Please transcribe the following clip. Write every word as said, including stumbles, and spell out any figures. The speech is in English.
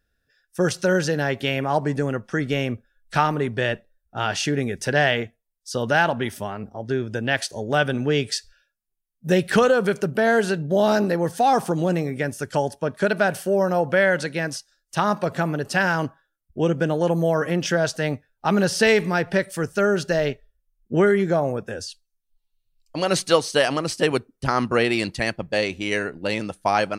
First Thursday night game, I'll be doing a pregame comedy bit, uh, shooting it today. So that'll be fun. I'll do the next eleven weeks. They could have, if the Bears had won, they were far from winning against the Colts, but could have had four and oh Bears against Tampa coming to town. Would have been a little more interesting. I'm going to save my pick for Thursday. Where are you going with this? I'm going to still stay. I'm going to stay with Tom Brady and Tampa Bay here, laying the five.